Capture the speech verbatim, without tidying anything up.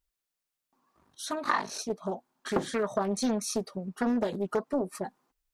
生态系统只是环境系统中的一个部分。